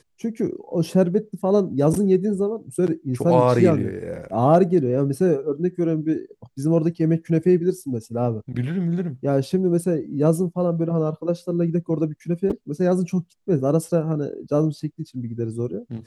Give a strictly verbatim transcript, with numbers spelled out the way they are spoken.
Çünkü o şerbetli falan yazın yediğin zaman bu sefer Çok insan ağır içi yanıyor. geliyor ya. Ağır geliyor. Ya mesela örnek veriyorum, bir bak bizim oradaki yemek künefeyi bilirsin mesela abi. Bilirim bilirim. Ya şimdi mesela yazın falan böyle hani arkadaşlarla gidip orada bir künefe. Mesela yazın çok gitmez. Ara sıra hani canımız çektiği için bir gideriz oraya. Hı.